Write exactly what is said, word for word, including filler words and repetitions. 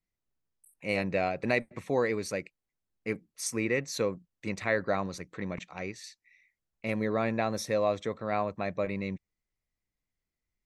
And uh, the night before, it was like, it sleeted. So the entire ground was like pretty much ice. And we were running down this hill. I was joking around with my buddy named